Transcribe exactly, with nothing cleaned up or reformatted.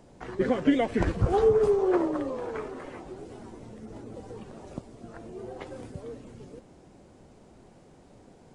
You can't do nothing.